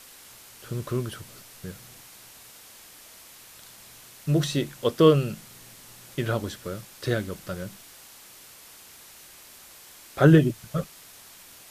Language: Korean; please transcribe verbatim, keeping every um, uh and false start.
저는 그런 게 좋을 것 같아요. 혹시 어떤 일을 하고 싶어요? 제약이 없다면? 발레리나?